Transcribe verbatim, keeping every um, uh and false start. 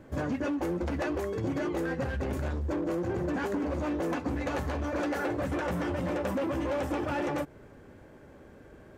Sidam sidam sidam agadi tak ko son ak mi ga kamara ya ko sa na ko ni o sa bari